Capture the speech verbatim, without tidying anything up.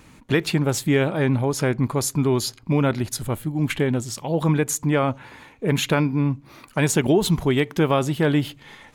Blättchen, was wir allen Haushalten kostenlos monatlich zur Verfügung stellen. Das ist auch im letzten Jahr entstanden. Eines der großen Projekte war sicherlich